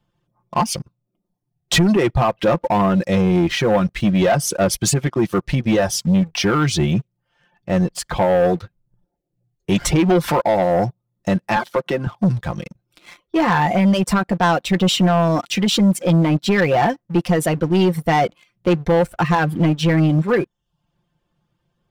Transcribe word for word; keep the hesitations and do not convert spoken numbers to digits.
Awesome. Toonday popped up on a show on P B S, uh, specifically for P B S New Jersey, and it's called A Table for All, an African Homecoming. Yeah, and they talk about traditional traditions in Nigeria, because I believe that they both have Nigerian roots.